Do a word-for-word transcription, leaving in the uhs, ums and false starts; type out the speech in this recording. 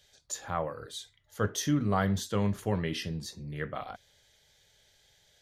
towers for two limestone formations nearby.